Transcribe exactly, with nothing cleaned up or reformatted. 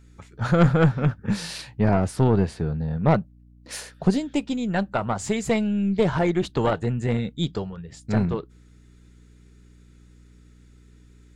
いや、そうですよね。まあ、個人的になんか、まあ、推薦で入る人は全然いいと思うんです。ちゃんと